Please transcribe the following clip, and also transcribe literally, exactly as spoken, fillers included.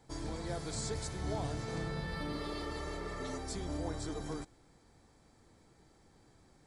When you have the sixty-one, eighteen points in the first.